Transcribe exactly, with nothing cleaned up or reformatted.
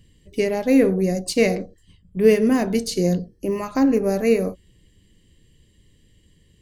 pyeraryo wiye acel dwe me abicel i mwaka alip aryo